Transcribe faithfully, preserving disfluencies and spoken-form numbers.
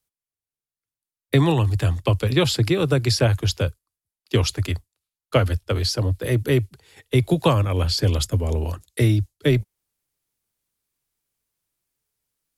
Ei mulla ole mitään paperia. Jossakin on jotakin sähköistä jostakin kaivettavissa, mutta ei, ei, ei kukaan ala sellaista valvoa. Ei, ei.